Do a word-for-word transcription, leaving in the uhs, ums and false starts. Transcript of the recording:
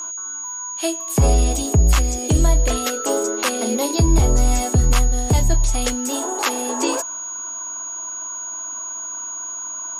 Hey teddy, teddy, you my baby, baby. I know you never ever, never ever play me, play me.